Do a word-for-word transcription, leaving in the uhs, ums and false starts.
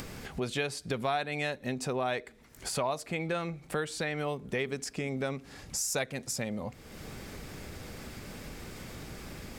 was just dividing it into like Saul's kingdom, First Samuel, David's kingdom, Second Samuel.